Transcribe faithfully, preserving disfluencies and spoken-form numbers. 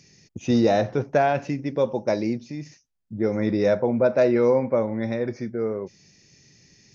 Si ya esto está así tipo apocalipsis, yo me iría para un batallón, para un ejército.